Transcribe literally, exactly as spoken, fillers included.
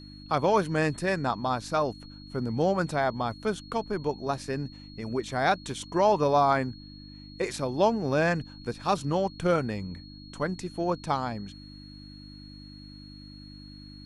I've always maintained that myself, from the moment I had my first copybook lesson in which I had to scrawl the line, "It's a long lane that has no turning," twenty-four times.